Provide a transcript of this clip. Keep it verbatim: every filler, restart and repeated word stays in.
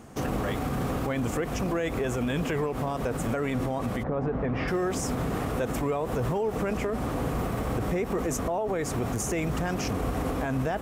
brake. When the friction brake is an integral part, that's very important because it ensures that throughout the whole printer, the paper is always with the same tension, and that